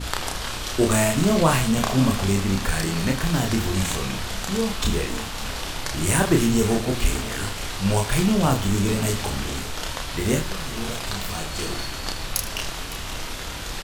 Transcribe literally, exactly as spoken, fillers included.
Ugayania wa hinya kuma kuri thirikari nene kana devolution yokire yambĩrĩirie gũkũ Kenya mwaka-inĩ wa ngiri igĩrĩ na ikũmi rĩrĩa